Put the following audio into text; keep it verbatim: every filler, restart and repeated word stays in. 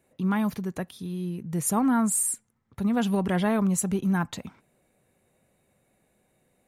i mają wtedy taki dysonans, ponieważ wyobrażają mnie sobie inaczej.